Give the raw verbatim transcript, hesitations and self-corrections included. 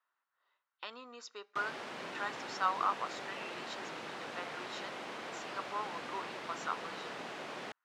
Any newspaper that tries to sour up or strain relations between the Federation and Singapore will go in for subversion.